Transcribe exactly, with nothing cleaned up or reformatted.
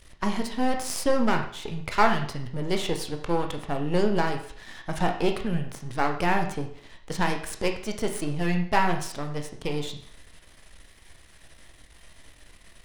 I had heard so much incurrent and malicious report of her low life, of her ignorance and vulgarity, that I expected to see her embarrassed on this occasion.